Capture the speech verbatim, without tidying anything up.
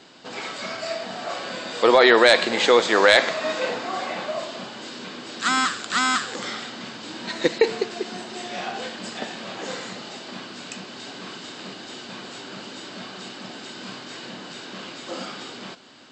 What about your rack? Can you show us your rack?